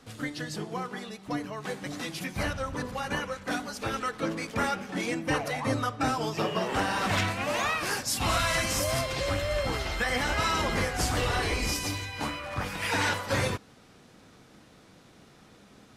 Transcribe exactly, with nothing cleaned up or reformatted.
Creatures who are really quite horrific, stitched together with whatever crap was found or could be found, reinvented in the bowels of a lab. Spliced! They have all been spliced! Half they